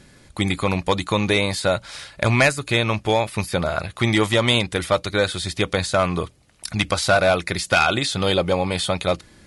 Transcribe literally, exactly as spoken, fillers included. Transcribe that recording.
quindi con un po' di condensa, è un mezzo che non può funzionare. Quindi ovviamente il fatto che adesso si stia pensando di passare al Cristallis, noi l'abbiamo messo anche l'altro